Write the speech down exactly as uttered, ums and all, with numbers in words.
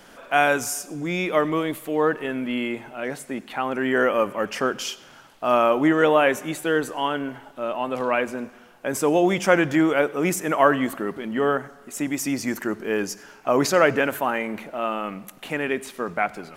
As we are moving forward in the, I guess, the calendar year of our church, uh, we realize Easter is on uh, on the horizon. And so what we try to do, at least in our youth group, in your C B C's youth group, is uh, we start identifying um, candidates for baptism.